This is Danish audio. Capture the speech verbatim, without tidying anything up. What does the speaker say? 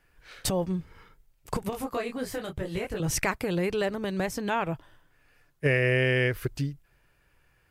Torben, hvorfor går I ikke ud til noget ballet eller skak eller et eller andet med en masse nørder? Øh, fordi